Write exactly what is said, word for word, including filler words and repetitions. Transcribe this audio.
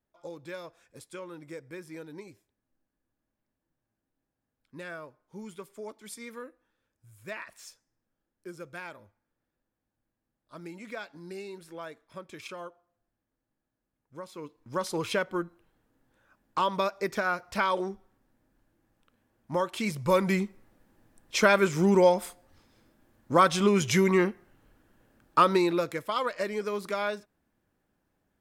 Odell and Sterling to get busy underneath. Now, who's the fourth receiver? That is a battle. I mean, you got names like Hunter Sharp, Russell Russell Shepard, Amba Ita-Tau, Marquise Bundy, Travis Rudolph, Roger Lewis Junior I mean, look, if I were any of those guys,